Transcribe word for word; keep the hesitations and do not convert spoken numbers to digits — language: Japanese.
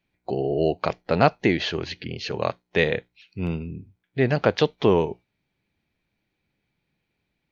構多かったなっていう正直印象があって、うん。で、なんかちょっと、